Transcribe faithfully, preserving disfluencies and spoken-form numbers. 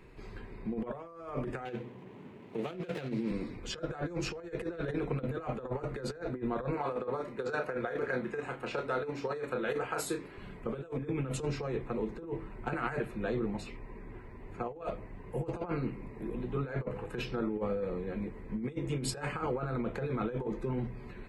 المباراه بتاعت اوغندا كان شد عليهم شويه كده، لان كنا بنلعب ضربات جزاء، بيمرنوا على ضربات الجزاء، فاللعيبه كانت بتضحك فشد عليهم شويه، فاللعيبه حست فبداوا يلموا من نفسهم شويه. فانا قلت له انا عارف اللعيب المصري، فهو هو طبعا دول لعيبه بروفيشنال ويعني مدي مساحه. وانا لما اتكلم مع اللعيبه قلت لهم